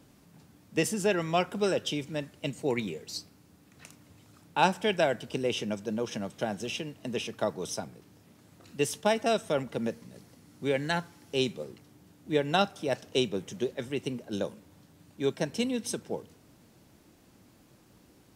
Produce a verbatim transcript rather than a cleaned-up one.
This is a remarkable achievement in four years. After the articulation of the notion of transition in the Chicago summit, despite our firm commitment, we are not able, we are not yet able to do everything alone. Your continued support